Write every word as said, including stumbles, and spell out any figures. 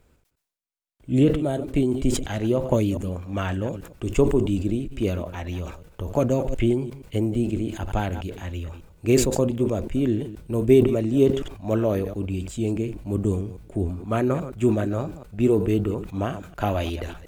Liet mar piny tich ariyo koidho malo to chopo digri piero ariyo to kodok piny en digri apar gi ariyo. Ngeso kod Jumapil nobed maliet moloyo odiechienge modong' kuom mano jumano biro bedo ma kawaida.